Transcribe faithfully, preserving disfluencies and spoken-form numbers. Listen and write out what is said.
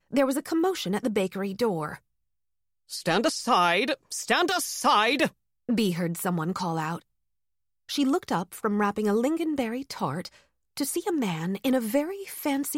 there was a commotion at the bakery door. "Stand aside! Stand aside!" Bee heard someone call out. She looked up from wrapping a lingonberry tart to see a man in a very fancy